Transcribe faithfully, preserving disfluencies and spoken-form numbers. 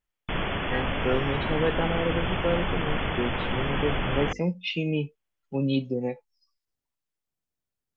É, provavelmente não vai estar na hora da vitória também, porque o time não vai não vai ser um time unido, né?